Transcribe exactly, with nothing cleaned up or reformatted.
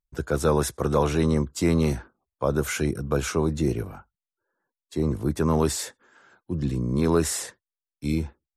Это казалось продолжением тени, падавшей от большого дерева. Тень вытянулась, удлинилась и